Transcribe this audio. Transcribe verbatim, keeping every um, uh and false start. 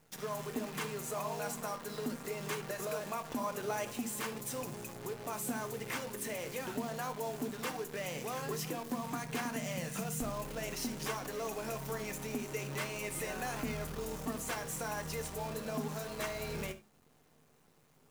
With them heels on, I stopped to look, then hit that look my party like he see me too. Whip outside with the Cooper tag, yeah. The one I want with the Louis bag. What? Where she come from, I gotta ask. Her song played and she dropped it low and her friends did, they dance. And I hair blue from side to side, just wanna know her name.